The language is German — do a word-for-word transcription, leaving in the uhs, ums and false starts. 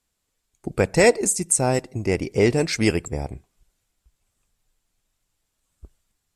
Pubertät ist die Zeit, in der die Eltern schwierig werden.